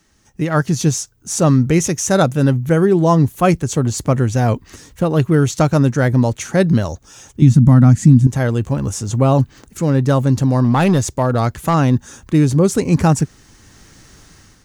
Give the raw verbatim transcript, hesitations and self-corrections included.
The arc is just some basic setup, then a very long fight that sort of sputters out. Felt like we were stuck on the Dragon Ball treadmill. The use of Bardock seems entirely pointless as well. If you want to delve into more minus Bardock, fine, but he was mostly inconsequential.